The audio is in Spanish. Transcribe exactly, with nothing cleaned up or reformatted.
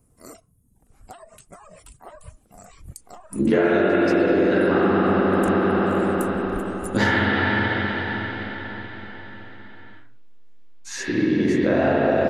Ya tienes que olvidar, hermano. Sí, está.